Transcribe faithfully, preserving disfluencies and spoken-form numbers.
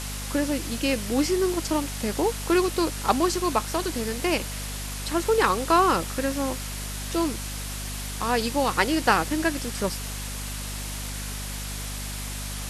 그래서 이게 모시는 것처럼 되고, 그리고 또 안 모시고 막 써도 되는데 잘 손이 안 가. 그래서 좀 아 이거 아니다 생각이 좀 들었어.